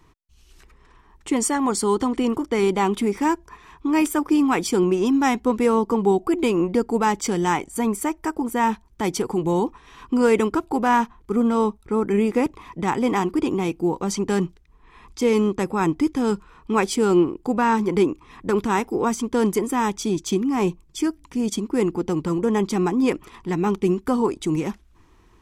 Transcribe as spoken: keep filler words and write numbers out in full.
Chuyển sang một số thông tin quốc tế đáng chú ý khác. Ngay sau khi Ngoại trưởng Mỹ Mike Pompeo công bố quyết định đưa Cuba trở lại danh sách các quốc gia tài trợ khủng bố, người đồng cấp Cuba Bruno Rodriguez đã lên án quyết định này của Washington. Trên tài khoản Twitter, Ngoại trưởng Cuba nhận định động thái của Washington diễn ra chỉ chín ngày trước khi chính quyền của Tổng thống Donald Trump mãn nhiệm là mang tính cơ hội chủ nghĩa.